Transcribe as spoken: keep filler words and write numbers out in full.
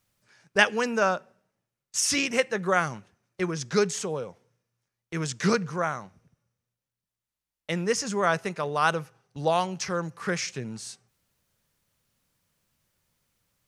that when the seed hit the ground, it was good soil. It was good ground. And this is where I think a lot of long-term Christians